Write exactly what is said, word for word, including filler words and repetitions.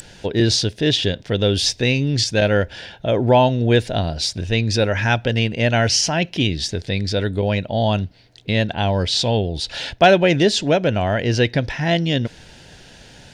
is sufficient for those things that are uh, wrong with us, the things that are happening in our psyches, the things that are going on in our souls. By the way, this webinar is a companion